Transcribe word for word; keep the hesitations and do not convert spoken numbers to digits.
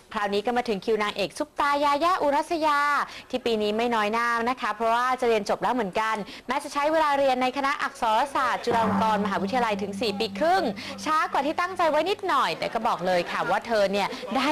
คราวนี้ก็มาถึงคิวนางเอกซุปตายาย่าอุรัสยาที่ปีนี้ไม่น้อยหน้านะคะเพราะว่าจะเรียนจบแล้วเหมือนกันแม้จะใช้เวลาเรียนในคณะอักษรศาสตร์จุฬาลงกรณ์มหาวิทยาลัยถึงสี่ปีครึ่งช้ากว่าที่ตั้งใจไว้นิดหน่อยแต่ก็บอกเลยค่ะว่าเธอเนี่ยได้